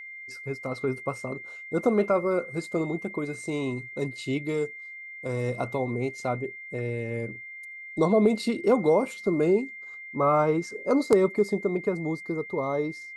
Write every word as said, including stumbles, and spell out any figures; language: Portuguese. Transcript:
ressuscitar as coisas do passado. Eu também tava ressuscitando muita coisa assim, antiga, é, atualmente, sabe? É, normalmente eu gosto também, mas eu não sei, é porque eu sinto também que as músicas atuais